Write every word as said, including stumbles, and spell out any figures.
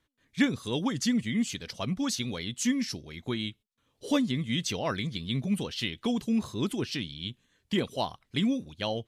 任何未经允许的传播行为均属违规。欢迎与九二零影音工作室沟通合作事宜，电话零五五幺